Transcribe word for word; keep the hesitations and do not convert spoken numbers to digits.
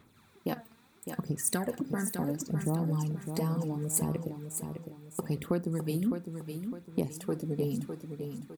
Yep. Yeah. Okay, start at the burnt forest and draw a line down along the side of it. Okay, toward the ravine. Toward the ravine. Yes, toward the ravine. Toward the ravine.